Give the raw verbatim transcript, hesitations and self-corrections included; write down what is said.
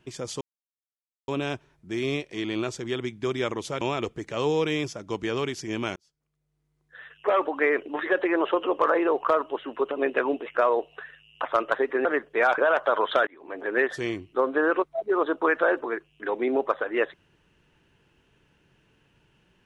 esa zona del enlace vial Victoria Rosario, ¿no? A los pescadores, acopiadores y demás. Claro, porque fíjate que nosotros para ir a buscar, pues supuestamente algún pescado a Santa Fe tener el peaje hasta Rosario, ¿me entendés? Sí. Donde de Rosario no se puede traer porque lo mismo pasaría si